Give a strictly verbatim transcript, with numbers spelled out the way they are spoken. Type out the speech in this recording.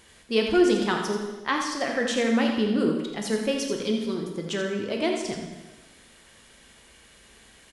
The opposing counsel asked that her chair might be moved as her face would influence the jury against him.